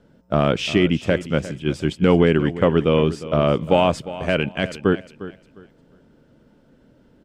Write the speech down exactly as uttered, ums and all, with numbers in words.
uh, shady text messages. There's no way to recover those. Uh, Voss had an expert